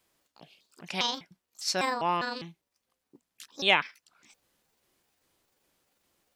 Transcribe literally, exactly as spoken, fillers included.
Okay, so um, yeah.